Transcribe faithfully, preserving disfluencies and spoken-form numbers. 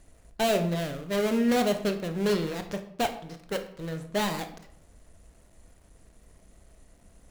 Oh no, they will never think of me after such description as that.